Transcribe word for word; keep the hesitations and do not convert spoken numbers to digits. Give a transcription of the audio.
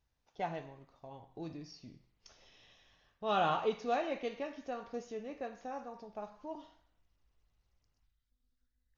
Carrément le cran au-dessus. Voilà. Et toi, il y a quelqu'un qui t'a impressionné comme ça dans ton parcours?